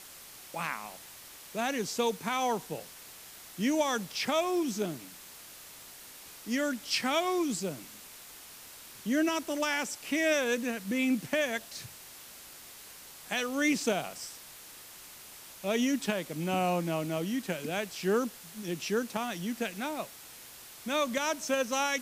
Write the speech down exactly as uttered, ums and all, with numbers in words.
Wow, that is so powerful. You are chosen. You're chosen. You're not the last kid being picked at recess. Oh, you take them. No, no, no. You take. That's your. It's your time. You take. No, no. God says, "I